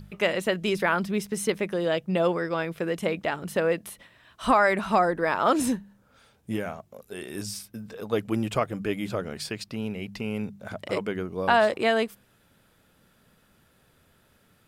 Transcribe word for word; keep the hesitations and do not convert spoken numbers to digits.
Like I said, these rounds we specifically like know we're going for the takedown, so it's hard, hard rounds. Yeah. Is like when you're talking big, you're talking like sixteen, eighteen? How, how big are the gloves? Uh, yeah, like